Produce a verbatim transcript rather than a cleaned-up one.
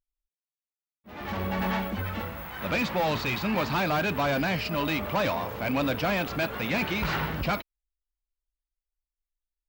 The baseball season was highlighted by a National League playoff, and when the Giants met the Yankees, Chuck